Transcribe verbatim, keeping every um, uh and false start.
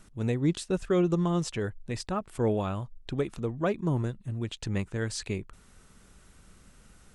When they reached the throat of the monster, they stopped for a while to wait for the right moment in which to make their escape.